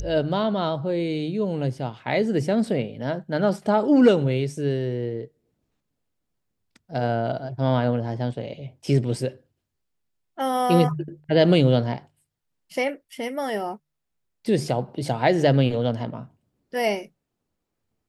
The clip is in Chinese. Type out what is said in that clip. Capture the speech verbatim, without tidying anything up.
呃，妈妈会用了小孩子的香水呢？难道是她误认为是呃，她妈妈用了她的香水？其实不是，因为呃，她在梦游状态，谁谁梦游？就是小小孩子在梦游状态嘛。对，